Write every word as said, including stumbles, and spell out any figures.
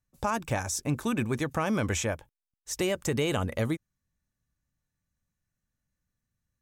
Podcasts included with your Prime membership. Stay up to date on every